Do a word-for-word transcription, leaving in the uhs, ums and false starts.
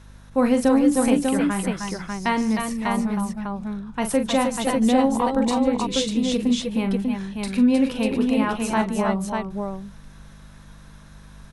For his own sake, Your Highness, and Miss Calhoun, I suggest that no opportunity should be given to him to communicate with the outside world.